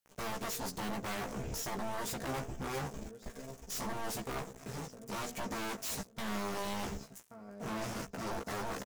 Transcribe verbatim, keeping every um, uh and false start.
Uh, this was done about seven years ago now. Seven years ago. After that, uh, uh, I, I,